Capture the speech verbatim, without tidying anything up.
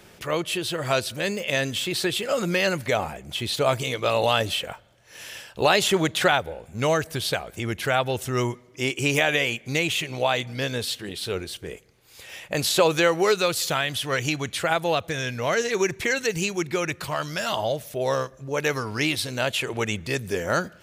approaches her husband, and she says, you know, the man of God. And she's talking about Elisha. Elisha would travel north to south. He would travel through, he had a nationwide ministry, so to speak. And so there were those times where he would travel up in the north. It would appear that he would go to Carmel for whatever reason, not sure what he did there.